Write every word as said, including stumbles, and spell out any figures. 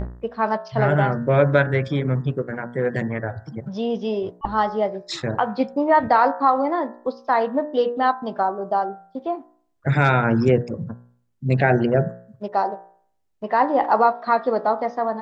कि खाना अच्छा हाँ लग रहा हाँ, है। बहुत बार देखी है मम्मी को बनाते हुए धनिया डालती है। जी जी। हाँ जी हाँ जी। अच्छा। अब जितनी भी आप दाल खाओगे ना, उस साइड में प्लेट में आप निकालो दाल, ठीक है। हाँ ये तो निकाल लिया अब। निकालो। निकाल लिया, अब आप खा के बताओ कैसा बना।